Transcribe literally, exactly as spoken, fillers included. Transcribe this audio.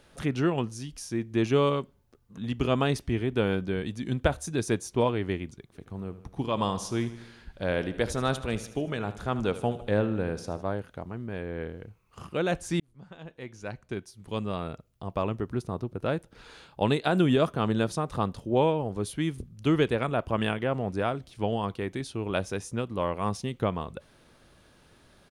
D'entrée de jeu, on le dit que c'est déjà librement inspiré de, de... Il dit une partie de cette histoire est véridique. Fait qu'on a beaucoup romancé euh, les personnages principaux, mais la trame de fond, elle, euh, s'avère quand même euh, relativement exacte. Tu pourras en, en parler un peu plus tantôt peut-être. On est à New York en dix-neuf cent trente-trois. On va suivre deux vétérans de la Première Guerre mondiale qui vont enquêter sur l'assassinat de leur ancien commandant.